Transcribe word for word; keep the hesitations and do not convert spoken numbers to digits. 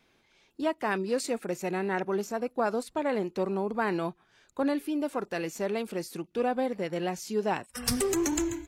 y a cambio se ofrecerán árboles adecuados para el entorno urbano, con el fin de fortalecer la infraestructura verde de la ciudad.